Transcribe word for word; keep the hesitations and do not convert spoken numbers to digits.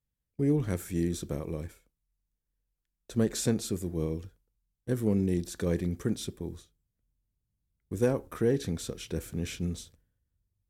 We all have views about life. To make sense of the world, everyone needs guiding principles. Without creating such definitions,